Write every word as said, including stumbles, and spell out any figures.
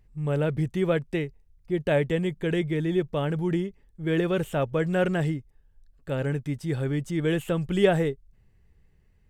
मला भीती वाटते की टायटॅनिककडे गेलेली पाणबुडी वेळेवर सापडणार नाही, कारण तिची हवेची वेळ संपली आहे.